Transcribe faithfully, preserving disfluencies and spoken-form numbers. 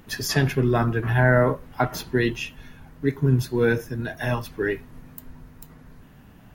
to central London: Harrow, Uxbridge, Rickmansworth and Aylesbury.